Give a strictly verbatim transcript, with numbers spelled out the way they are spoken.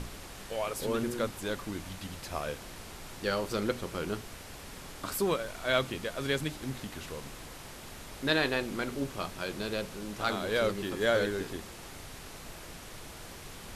Boah, das finde ich jetzt gerade sehr cool, wie digital. Ja, auf seinem Laptop halt, ne? Ach so, ja, okay, der, also der ist nicht im Krieg gestorben. Nein, nein, nein, mein Opa halt, ne? Der hat einen Tagebuch. Ah, ja, okay, ja, ja, okay.